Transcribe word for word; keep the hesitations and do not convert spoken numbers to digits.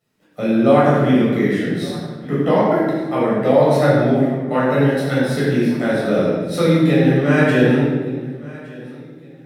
A lot of relocations. To top it, our dogs have moved continents and cities as well. So you can imagine